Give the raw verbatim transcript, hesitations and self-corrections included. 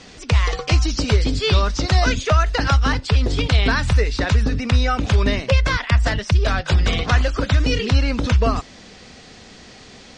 ای چی چیه؟ چی چی؟ دارچینه؟ اون شورت آقا چینچینه. بسته شبی زودی میام خونه. ببر عسل و سیاه دونه. حالا کجا میری؟ میریم تو با